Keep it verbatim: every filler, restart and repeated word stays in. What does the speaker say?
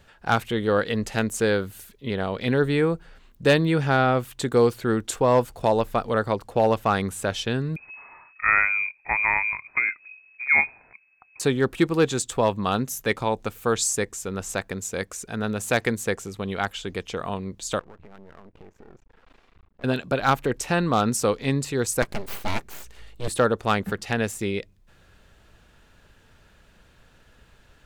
after your intensive, you know, interview, then you have to go through twelve qualify what are called qualifying sessions. So your pupillage is twelve months. They call it the first six and the second six. And then the second six is when you actually get your own, start working on your own cases. And then, but after ten months, so into your second six, you start applying for Tennessee.